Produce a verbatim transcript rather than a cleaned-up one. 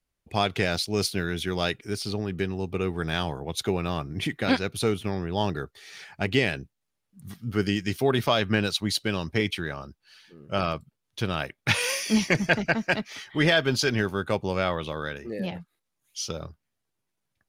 podcast listeners, you're like, this has only been a little bit over an hour. What's going on? You guys, episodes normally longer. Again, for the, the forty-five minutes we spent on Patreon uh, tonight, we have been sitting here for a couple of hours already. Yeah. yeah. So,